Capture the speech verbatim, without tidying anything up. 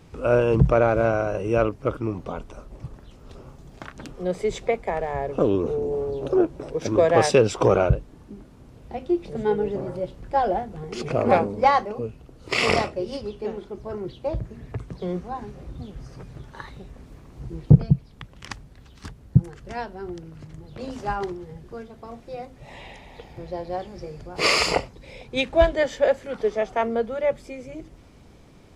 a parar a árvore para que não parta. Não se especar a árvore, o, o escorar. Pode ser escorar. Aqui costumamos dizer escala, não é? Escala. Telhado, já cair e temos que pôr um esteque. Hum. Um esteque, uma trava, uma viga, uma coisa qualquer. Os jajaras é igual. E quando a fruta já está madura é preciso ir?